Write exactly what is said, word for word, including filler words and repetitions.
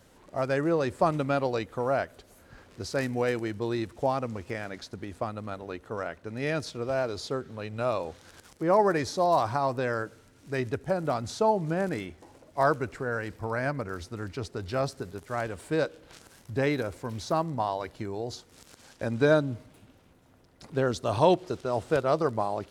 Are they really fundamentally correct? The same way we believe quantum mechanics to be fundamentally correct? And the answer to that is certainly no. We already saw how they're, they depend on so many arbitrary parameters that are just adjusted to try to fit data from some molecules. And then there's the hope that they'll fit other molecules.